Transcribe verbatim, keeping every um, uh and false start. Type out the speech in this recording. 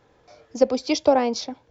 запусти что раньше